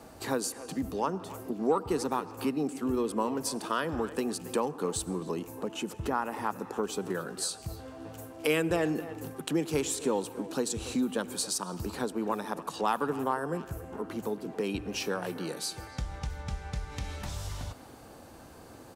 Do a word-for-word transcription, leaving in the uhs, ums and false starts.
Because, to be blunt, work is about getting through those moments in time where things don't go smoothly, but you've got to have the perseverance. And then communication skills we place a huge emphasis on because we want to have a collaborative environment where people debate and share ideas.